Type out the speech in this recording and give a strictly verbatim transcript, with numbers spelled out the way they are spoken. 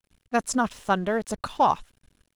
That's not thunder, it's a cough.